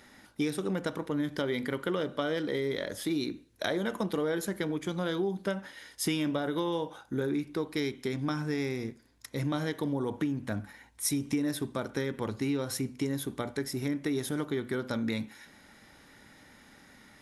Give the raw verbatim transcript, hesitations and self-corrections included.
Y eso que me está proponiendo está bien. Creo que lo de pádel, eh, sí, hay una controversia que a muchos no les gustan. Sin embargo, lo he visto que, que es más de, es más de cómo lo pintan. Sí tiene su parte deportiva, sí tiene su parte exigente y eso es lo que yo quiero también.